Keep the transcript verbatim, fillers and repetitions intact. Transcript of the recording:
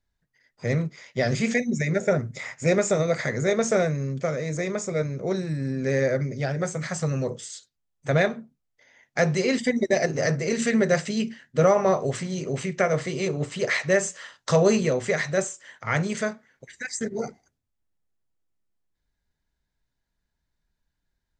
فاهمني؟ يعني في فيلم زي مثلا، زي مثلا اقول لك حاجه، زي مثلا بتاع ده ايه، زي مثلا قول يعني مثلا حسن ومرقص. تمام. قد ايه الفيلم ده، قد قد ايه الفيلم ده فيه دراما، وفيه وفيه بتاع ده، وفيه ايه، وفيه احداث قويه، وفيه احداث عنيفه، وفي نفس الوقت.